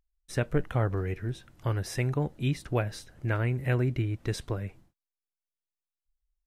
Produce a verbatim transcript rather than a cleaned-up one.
Separate carburetors on a single east-west nine L E D display.